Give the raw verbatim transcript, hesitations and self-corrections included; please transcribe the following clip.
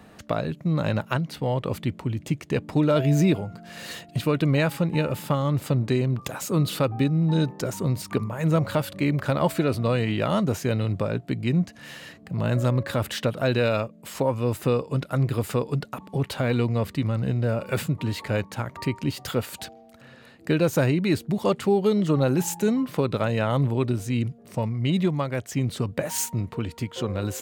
Spalten, eine Antwort auf die Politik der Polarisierung. Ich wollte mehr von ihr erfahren, von dem, das uns verbindet, das uns gemeinsam Kraft geben kann, auch für das neue Jahr, das ja nun bald beginnt. Gemeinsame Kraft statt all der Vorwürfe und Angriffe und Aburteilungen, auf die man in der Öffentlichkeit tagtäglich trifft. Gilda Sahibi ist Buchautorin, Journalistin. Vor drei Jahren wurde sie vom Medium-Magazin zur besten Politikjournalistin